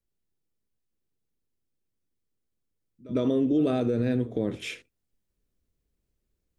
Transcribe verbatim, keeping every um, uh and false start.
Dá uma angulada, né, no corte.